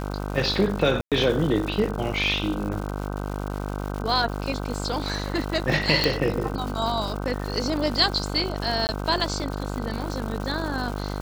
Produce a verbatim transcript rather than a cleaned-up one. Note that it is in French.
Est-ce que tu as déjà mis les pieds en Chine? Waouh, quelle question! Non, non, non, en fait, j'aimerais bien, tu sais, euh, pas la Chine précisément, j'aimerais bien euh,